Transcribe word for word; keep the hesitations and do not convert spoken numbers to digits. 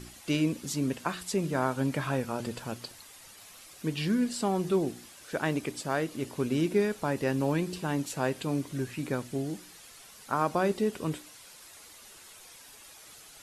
den sie mit achtzehn Jahren geheiratet hat. Mit Jules Sandeau, für einige Zeit ihr Kollege bei der neuen Kleinzeitung Le Figaro, arbeitet und